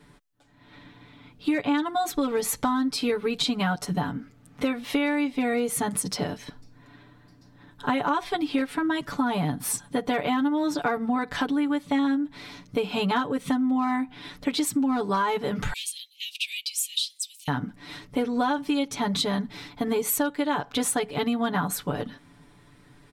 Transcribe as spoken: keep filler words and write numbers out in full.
Your animals will respond to your reaching out to them. They're very, very sensitive. I often hear from my clients that their animals are more cuddly with them, they hang out with them more, they're just more alive and present after I do sessions with them. They love the attention and they soak it up just like anyone else would.